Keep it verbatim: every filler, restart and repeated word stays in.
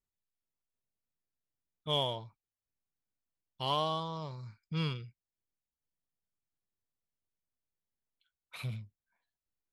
어, 아, 음.